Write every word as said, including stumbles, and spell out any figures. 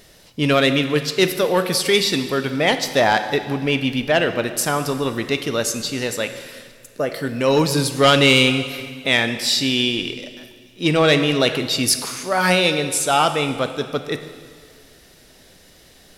You know what I mean? Which, if the orchestration were to match that, it would maybe be better, but it sounds a little ridiculous, and she has like, like her nose is running, and she, you know what I mean? Like, and she's crying and sobbing, but the, but it,